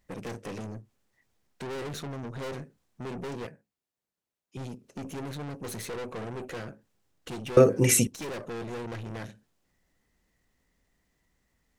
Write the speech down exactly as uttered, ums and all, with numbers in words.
perderte, Elena. Tú eres una mujer muy bella y, y tienes una posición económica que yo ni siquiera podría imaginar.